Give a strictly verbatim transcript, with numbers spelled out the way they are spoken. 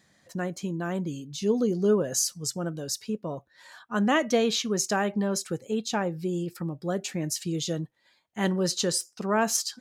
nineteen ninety, Julie Lewis was one of those people. On that day, she was diagnosed with H I V from a blood transfusion and was just thrust